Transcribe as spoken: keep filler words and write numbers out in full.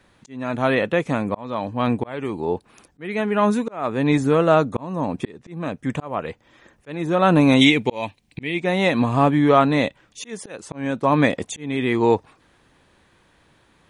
ကြေညာထားတဲ့အတိုက်ခံခေါင်းဆောင် Juan Guaido ကိုအမေရိကန်ပြည်ထောင်စုကဗင်နီဇွဲလားခေါင်းဆောင်အဖြစ်အသိအမှတ်ပြုထားပါတယ်။ဗင်နီဇွဲလားနိုင်ငံရေးအပေါ်အမေရိကန်ရဲ့မဟာဗျူဟာနဲ့ရှေ့ဆက်ဆောင်ရွက်သွားမယ့်အခြေအနေတွေကို